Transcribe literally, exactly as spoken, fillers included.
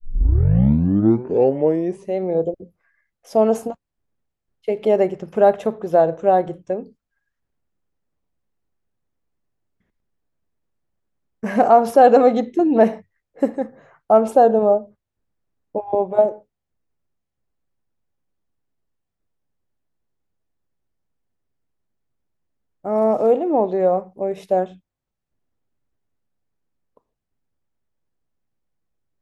Almanya'yı sevmiyorum. Sonrasında Çekya'ya da gittim. Prag çok güzeldi. Prag'a gittim. Amsterdam'a gittin mi? Amsterdam'a. Oo, ben Aa, öyle mi oluyor o işler?